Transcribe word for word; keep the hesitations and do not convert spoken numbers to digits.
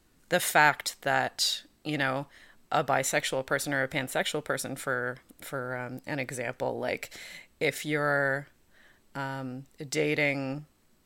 the fact that, you know, a bisexual person or a pansexual person, for for um, an example, like if you're um, dating